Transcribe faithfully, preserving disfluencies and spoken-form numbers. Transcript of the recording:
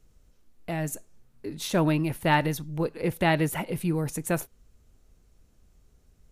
as showing if that is what, if that is, if you are successful